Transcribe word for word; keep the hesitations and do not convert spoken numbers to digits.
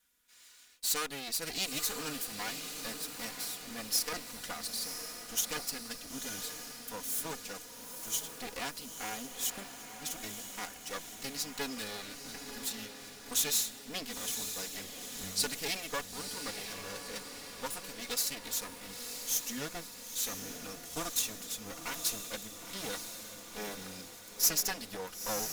så er det, så er det egentlig ikke så underligt for mig, at, at man skal kunne klare sig selv. Du skal tage en rigtig uddannelse for at få et job. Du, det er din egen skyld, hvis du ikke har et job. Det er ligesom den øh, kan man sige, proces, min generation var igennem. Mm. Så det kan egentlig godt undre mig det her med, at hvorfor kan vi ikke også se det som en styrke, som noget produktivt, som noget aktivt, at vi bliver øh, selvstændiggjort og